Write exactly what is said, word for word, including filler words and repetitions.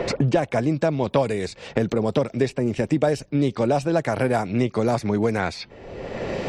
Ya calientan motores. El promotor de esta iniciativa es Nicolás de la Carrera. Nicolás, muy buenas.